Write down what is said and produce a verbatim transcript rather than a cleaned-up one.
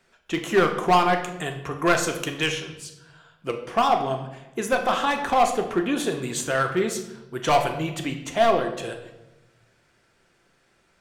to cure chronic and progressive conditions. The problem is that the high cost of producing these therapies, which often need to be tailored to